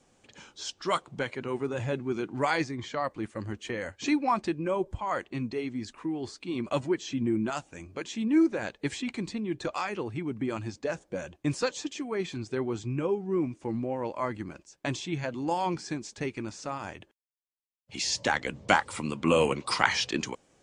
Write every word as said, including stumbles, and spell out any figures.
struck Beckett over the head with it, rising sharply from her chair. She wanted no part in Davy's cruel scheme, of which she knew nothing, but she knew that, if she continued to idle, he would be on his deathbed. In such situations there was no room for moral arguments, and she had long since taken a side. He staggered back from the blow and crashed into